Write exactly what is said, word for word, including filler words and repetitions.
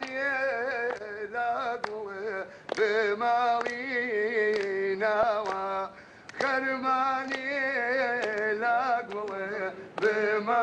بمالينا وخرماني لقوة بمالينا